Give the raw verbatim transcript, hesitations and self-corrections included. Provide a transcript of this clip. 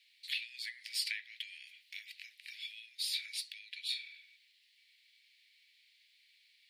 closing the stable door after the horse has bolted.